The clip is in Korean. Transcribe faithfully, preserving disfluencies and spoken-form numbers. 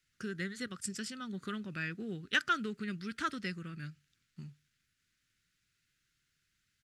그 냄새 막 진짜 심한 거 그런 거 말고 약간 너 그냥 물 타도 돼 그러면. 어.